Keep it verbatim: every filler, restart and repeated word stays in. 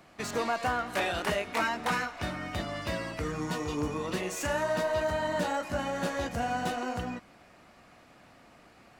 Jusqu'au matin, faire des coins-coins pour des sœurs.